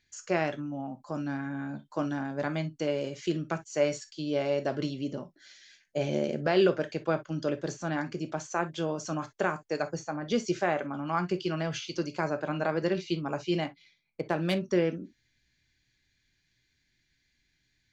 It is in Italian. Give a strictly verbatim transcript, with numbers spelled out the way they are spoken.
schermo con con veramente film pazzeschi è da brivido. È bello perché poi appunto le persone anche di passaggio sono attratte da questa magia e si fermano, no, anche chi non è uscito di casa per andare a vedere il film alla fine è talmente